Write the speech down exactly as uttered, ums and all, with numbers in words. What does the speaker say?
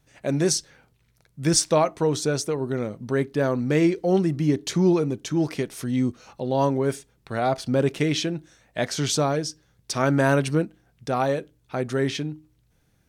And this this thought process that we're going to break down may only be a tool in the toolkit for you, along with perhaps medication, exercise, time management, diet, hydration.